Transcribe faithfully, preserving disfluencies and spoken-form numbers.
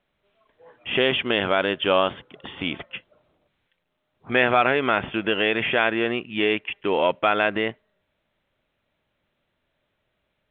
شش محور جاسک سیرک. محورهای مسدود غیر شریانی یک، دو آب بلده،